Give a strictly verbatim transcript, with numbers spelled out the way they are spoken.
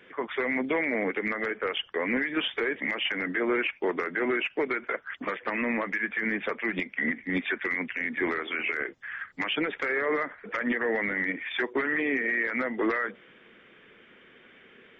К своему дому, это многоэтажка, он увидел, стоит машина, белая «Шкода». Белая «Шкода» — это в основном оперативные сотрудники Министерства внутренних дел разъезжают. Машина стояла тонированными стеклами, и она была